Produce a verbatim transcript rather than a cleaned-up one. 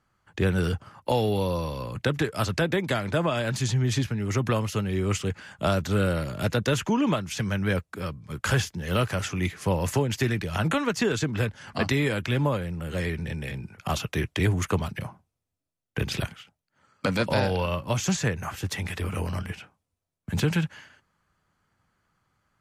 dernede. Og øh, der, altså der, dengang, der var antisemitismen jo så blomstrende i Østrig, at, øh, at der, der skulle man simpelthen være øh, kristen eller katolik for at få en stilling der. Han konverterede simpelthen, ja. Men det jeg glemmer en, en, en, en altså det, det husker man jo, den slags. Men hvad, hvad? Og, øh, og så sagde han, så tænker jeg, det var da underligt. Men så det,